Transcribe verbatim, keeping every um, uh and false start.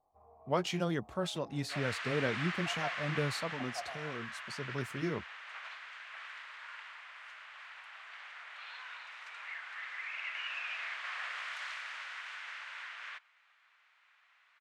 Once you know your personal E C S data, you can shop endo supplements tailored specifically for you.